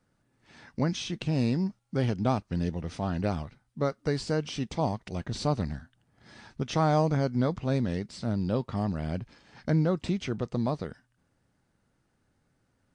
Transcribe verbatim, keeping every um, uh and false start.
Whence she came they had not been able to find out, but they said she talked like a Southerner. The child had no playmates and no comrade, and no teacher but the mother.